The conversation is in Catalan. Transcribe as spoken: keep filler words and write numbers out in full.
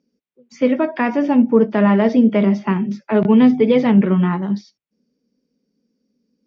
Conserva cases amb portalades interessants, algunes d'elles enrunades.